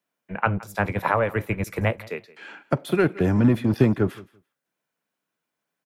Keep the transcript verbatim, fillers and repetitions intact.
an understanding of how everything is connected. Absolutely. I mean, if you think of